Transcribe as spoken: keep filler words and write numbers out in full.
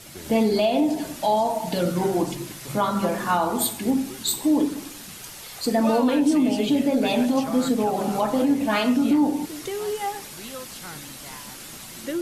the length of the road from your house to school. So the moment you measure the length of this road, what are you trying to do?